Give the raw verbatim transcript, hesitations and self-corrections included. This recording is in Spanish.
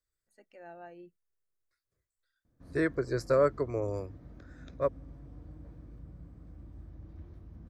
se quedaba ahí. Sí, pues yo estaba como...